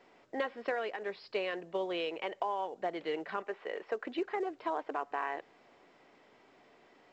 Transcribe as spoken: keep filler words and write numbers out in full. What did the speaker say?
necessarily understand bullying and all that it encompasses. So could you kind of tell us about that?